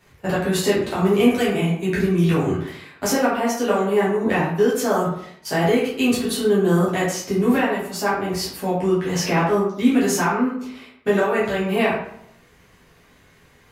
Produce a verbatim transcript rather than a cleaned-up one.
da der blev stemt om en ændring af epidemiloven. Og selvom hasteloven her nu er vedtaget, så er det ikke ensbetydende med, at det nuværende forsamlingsforbud bliver skærpet lige med det samme. Med lovændringen her